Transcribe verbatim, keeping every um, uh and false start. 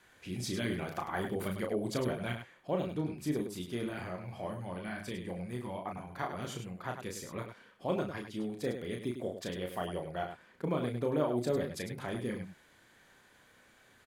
顯示咧，原來大部分嘅澳洲人咧，可能都唔知道自己咧喺海外咧，即係用呢個銀行卡或者信用卡嘅時候咧，可能係要即係俾一啲國際嘅費用嘅，咁啊令到咧澳洲人整體嘅